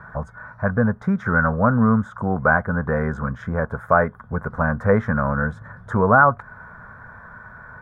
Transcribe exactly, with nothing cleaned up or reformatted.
had been a teacher in a one-room school back in the days when she had to fight with the plantation owners to allow